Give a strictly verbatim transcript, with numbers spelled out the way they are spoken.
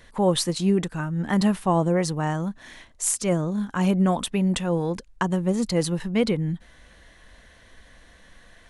course that you'd come, and her father as well. Still, I had not been told other visitors were forbidden.